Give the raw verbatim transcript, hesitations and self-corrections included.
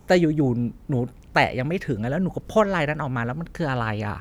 แต่อยู่ๆหนูแตะยังไม่ถึงแล้วหนูก็พ่นลายนั้นออกมาแล้วมันคืออะไรอ่ะ